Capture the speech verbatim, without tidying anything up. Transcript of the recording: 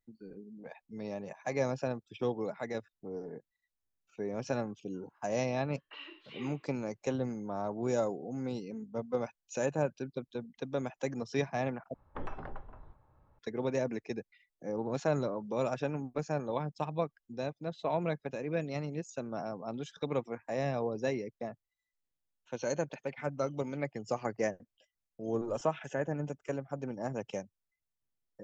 يعني حاجة مثلا في شغل، حاجة في في مثلا في الحياة يعني. ممكن أتكلم مع أبويا أو أمي، ببقى محت... ساعتها بتبقى بتبقى محتاج نصيحة يعني من التجربة دي قبل كده. آه، ومثلا لو بقول عشان مثلا لو واحد صاحبك ده في نفس عمرك، فتقريبا يعني لسه ما ما عندوش خبرة في الحياة، هو زيك يعني. فساعتها بتحتاج حد أكبر منك ينصحك يعني. والأصح ساعتها إن أنت تتكلم حد من أهلك يعني.